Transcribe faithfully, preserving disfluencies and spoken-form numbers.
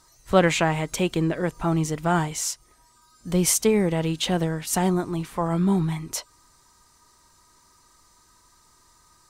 Fluttershy had taken the Earth Pony's advice. They stared at each other silently for a moment.